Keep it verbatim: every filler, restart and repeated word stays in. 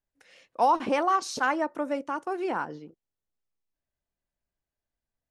Ó, relaxar e aproveitar a tua viagem.